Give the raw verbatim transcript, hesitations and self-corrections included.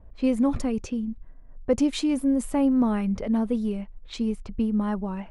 She is not eighteen, but if she is in the same mind another year, she is to be my wife.